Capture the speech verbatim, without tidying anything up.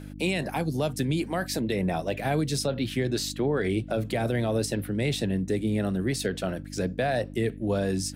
And I would love to meet Mark someday now. Like, I would just love to hear the story of gathering all this information and digging in on the research on it, because I bet it was